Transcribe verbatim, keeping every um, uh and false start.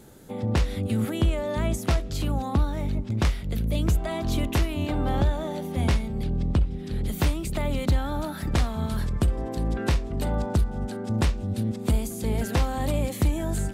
You realize what you want, the things that you dream of, and the things that you don't know. This is what it feels